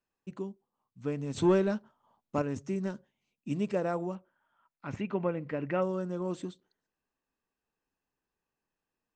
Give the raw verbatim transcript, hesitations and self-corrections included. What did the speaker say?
Venezuela, Palestina y Nicaragua, así como el encargado de negocios